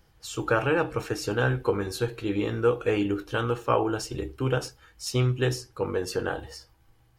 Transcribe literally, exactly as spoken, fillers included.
Su carrera profesional comenzó escribiendo e ilustrando fábulas y lecturas simples convencionales.